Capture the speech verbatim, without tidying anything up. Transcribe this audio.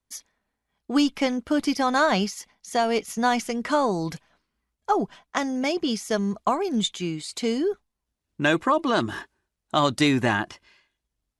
We can put it on ice so it's nice and cold. Oh, and maybe some orange juice too? No problem. I'll do that.